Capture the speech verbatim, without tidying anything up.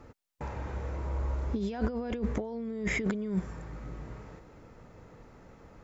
я говорю полную фигню